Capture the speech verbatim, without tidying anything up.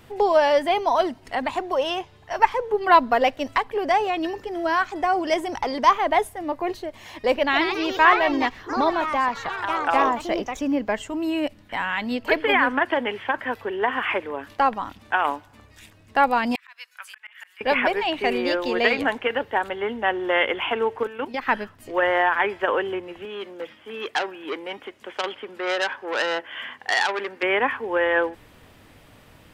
بحبه زي ما قلت، بحبه ايه؟ بحبه مربى، لكن اكله ده يعني ممكن واحده ولازم قلبها بس ما اكلش. لكن عندي فعلا ماما تعشق تعشق التين البرشومي، يعني تحب عامه الفاكهه كلها حلوه طبعا. اه طبعا يا حبيبتي، ربنا يخليكي ليا، ودايما كده بتعملي لنا الحلو كله يا حبيبتي. وعايزه اقول لنيفين ميرسي قوي ان انت اتصلتي امبارح واول امبارح و